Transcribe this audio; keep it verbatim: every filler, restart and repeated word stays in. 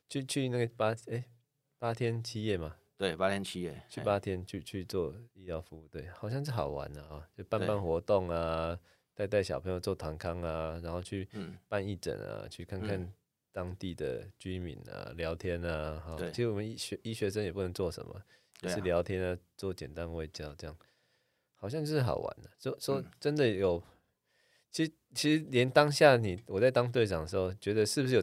去去那个八哎八天七夜嘛，对，八天七夜，去八天去去做医疗服务，对，好像是好玩的啊，就办办活动啊，带带小朋友做团康啊，然后去办义诊啊，嗯、去看看当地的居民啊，嗯、聊天啊，哈，其实我们医学医学生也不能做什么，就是聊天啊，做简单卫教这样，好像就是好玩的。说说真的有，其实其实连当下你我在当队长的时候，觉得是不是有